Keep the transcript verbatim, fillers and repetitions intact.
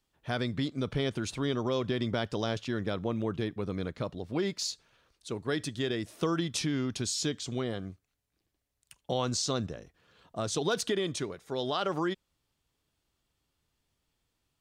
having beaten the Panthers three in a row dating back to last year and got one more date with them in a couple of weeks. So great to get a thirty-two to six win on Sunday. Uh, so let's get into it. For a lot of reasons,